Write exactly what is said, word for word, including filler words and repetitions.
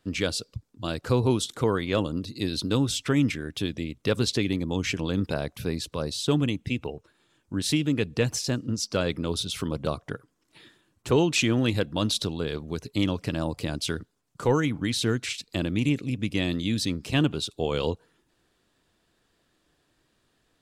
Jessup. My co-host Corey Yelland is no stranger to the devastating emotional impact faced by so many people receiving a death sentence diagnosis from a doctor. Told she only had months to live with anal canal cancer, Corey researched and immediately began using cannabis oil